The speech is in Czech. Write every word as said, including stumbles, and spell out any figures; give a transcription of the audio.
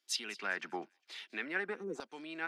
cílit léčbu. Neměli by ale zapomínat